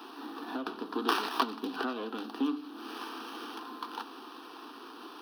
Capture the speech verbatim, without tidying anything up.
Have to put it at something higher, I think.